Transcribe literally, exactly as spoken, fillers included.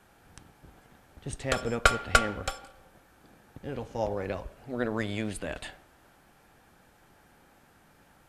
Just tap it up with the hammer and it'll fall right out. We're going to reuse that.